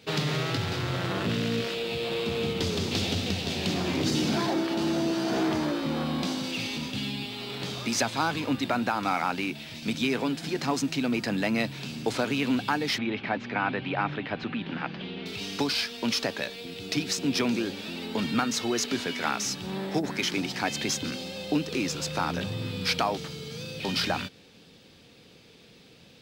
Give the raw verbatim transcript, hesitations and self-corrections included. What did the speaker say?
Die Safari und die Bandama Rallye mit je rund viertausend Kilometern Länge offerieren alle Schwierigkeitsgrade, die Afrika zu bieten hat. Busch und Steppe, tiefsten Dschungel und mannshohes Büffelgras, Hochgeschwindigkeitspisten und Eselspfade, Staub und Schlamm.